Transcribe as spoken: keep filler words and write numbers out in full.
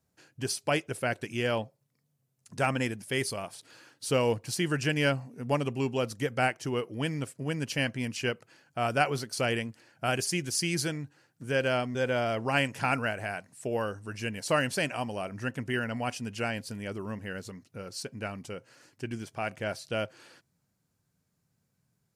despite the fact that Yale dominated the faceoffs. So to see Virginia, one of the Blue Bloods, get back to it, win the win the championship, uh, that was exciting. Uh, to see the season that um, that uh, Ryan Conrad had for Virginia. Sorry, I'm saying um a lot. I'm drinking beer and I'm watching the Giants in the other room here as I'm uh, sitting down to to do this podcast. Uh,